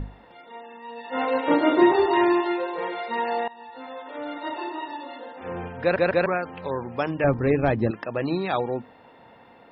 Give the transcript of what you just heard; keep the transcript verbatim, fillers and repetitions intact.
Gara torban dabree irraa jalqabanii Awurooppaa